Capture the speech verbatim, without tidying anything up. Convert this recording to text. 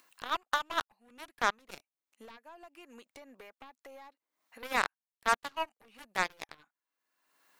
ᱟᱢ ᱟᱢᱟᱜ ᱦᱩᱱᱟᱹᱨ ᱠᱟᱹᱢᱤ ᱨᱮ ᱞᱟᱜᱟᱣ ᱞᱟᱹᱜᱤᱫ ᱢᱤᱫᱴᱮᱱ ᱵᱮᱯᱟᱨ ᱛᱮᱭᱟᱨ ᱨᱮᱭᱟᱜ ᱠᱟᱛᱷᱟ ᱦᱚᱸᱢ ᱩᱭᱦᱟᱹᱨ ᱫᱟᱲᱮᱭᱟᱜᱼᱟ ᱾